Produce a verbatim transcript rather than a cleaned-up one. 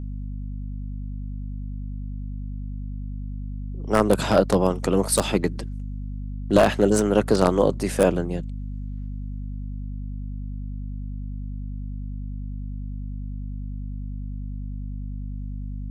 عندك حق طبعا، كلامك صح جدا. لا احنا لازم نركز على النقط دي فعلا يعني.